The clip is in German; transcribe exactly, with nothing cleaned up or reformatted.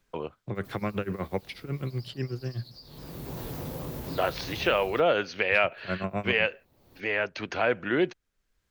Aber, Aber kann man da überhaupt schwimmen im Chiemsee? Na sicher, oder? Es wäre ja wär, wär total blöd.